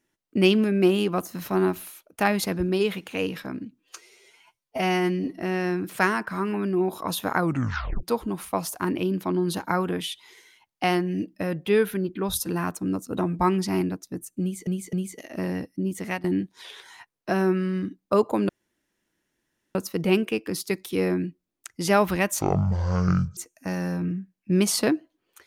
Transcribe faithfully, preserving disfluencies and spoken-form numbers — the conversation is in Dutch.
nemen we mee wat we vanaf thuis hebben meegekregen. En uh, vaak hangen we nog, als we ouder zijn, toch nog vast aan een van onze ouders. En uh, durven niet los te laten, omdat we dan bang zijn dat we het niet, niet, niet, uh, niet redden. Um, ook omdat we, denk ik, een stukje zelfredzaamheid um, missen.